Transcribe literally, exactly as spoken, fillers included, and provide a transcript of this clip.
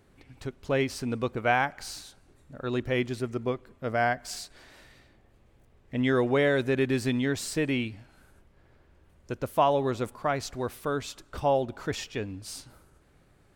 took place in the book of Acts, the early pages of the book of Acts, and you're aware that it is in your city that the followers of Christ were first called Christians.